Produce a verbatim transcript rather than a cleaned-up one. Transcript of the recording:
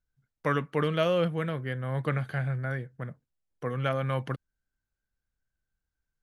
Por, por un lado es bueno que no conozcas a nadie. Bueno, por un lado no, por